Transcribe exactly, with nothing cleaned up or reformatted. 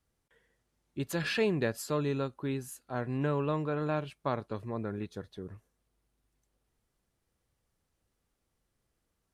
It's a shame that soliloquies are no longer a large part of modern literature.